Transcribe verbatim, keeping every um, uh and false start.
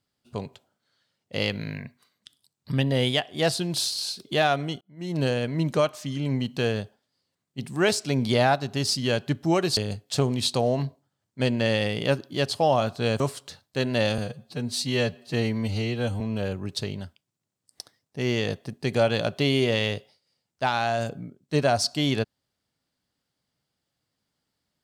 tidspunkt. Øhm, men øh, jeg, jeg synes, jeg, min, min, øh, min gut feeling, mit, øh, mit wrestling-hjerte, det siger, at det burde se Toni Storm. Men øh, jeg, jeg tror, at øh, luft, den, øh, den siger, at Jamie Hayter, hun øh, retainer. Det, det, det gør det, og det, øh, der er, det der er sket,